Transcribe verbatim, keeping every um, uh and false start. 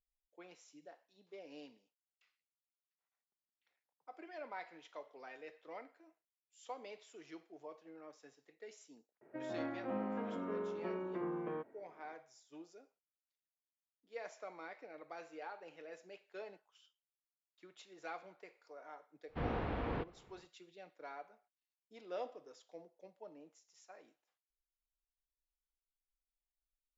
conhecida I B M. A primeira máquina de calcular eletrônica somente surgiu por volta de mil novecentos e trinta e cinco. O seu inventor foi o estudante de engenharia Konrad Zuse, e esta máquina era baseada em relés mecânicos que utilizavam um teclado, um teclado como dispositivo de entrada e lâmpadas como componentes de saída.